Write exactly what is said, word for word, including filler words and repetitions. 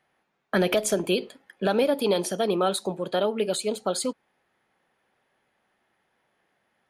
En aquest sentit, la mera tinença d'animals comportarà obligacions pel seu